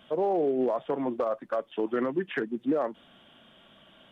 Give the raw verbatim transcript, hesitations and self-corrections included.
რომ one hundred fifty კაცის ოჯენობით შეგვიძლია ამ